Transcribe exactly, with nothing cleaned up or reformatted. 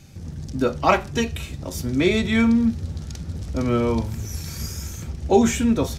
De Arctic, dat is medium. Um, Ocean, dat is